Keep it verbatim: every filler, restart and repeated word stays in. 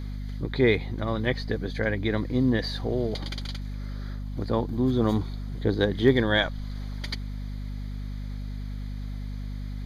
Okay, now the next step is try to get them in this hole without losing them because of that jigging wrap.